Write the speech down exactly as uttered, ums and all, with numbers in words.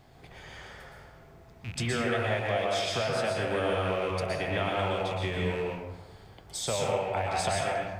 Deer in the headlights, stress everywhere. I did not know what to do. So I decided